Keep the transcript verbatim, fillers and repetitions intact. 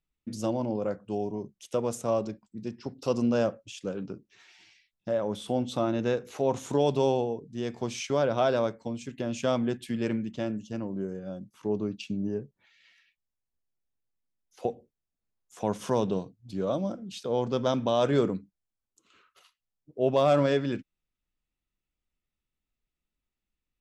Zaman olarak doğru, kitaba sadık, bir de çok tadında yapmışlardı. He, o son sahnede For Frodo diye koşuşu var ya, hala bak konuşurken şu an bile tüylerim diken diken oluyor yani, Frodo için diye. For, for Frodo diyor ama işte orada ben bağırıyorum. O bağırmayabilir.